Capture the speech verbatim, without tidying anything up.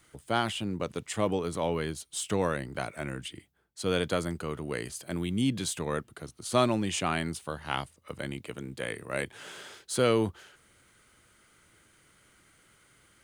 fashion, but the trouble is always storing that energy so that it doesn't go to waste. And we need to store it because the sun only shines for half of any given day, right? So